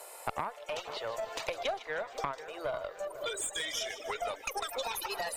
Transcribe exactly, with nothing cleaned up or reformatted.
Archangel, and your girl, Harmony Love. The station with the